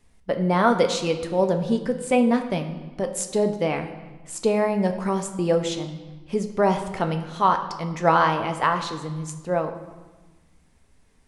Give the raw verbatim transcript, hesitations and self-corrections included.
But now that she had told him, he could say nothing, but stood there, staring across the ocean, his breath coming hot and dry as ashes in his throat.